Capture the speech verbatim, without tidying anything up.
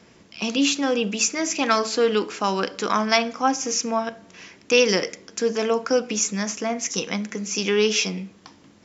Additionally, business can also look forward to online courses more tailored to the local business landscape and consideration